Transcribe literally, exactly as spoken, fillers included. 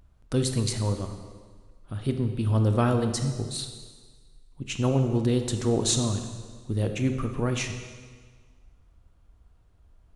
Those things, however, are hidden behind the veil in temples, which no one will dare to draw aside without due preparation.